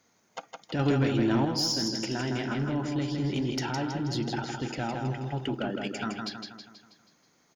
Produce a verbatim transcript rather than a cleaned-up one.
Darüber hinaus sind kleine Anbauflächen in Italien, Südafrika und Portugal bekannt.